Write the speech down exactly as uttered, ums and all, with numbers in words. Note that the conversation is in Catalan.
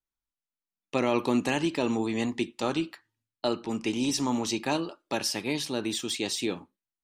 Però al contrari que el moviment pictòric, el puntillisme musical persegueix la dissociació.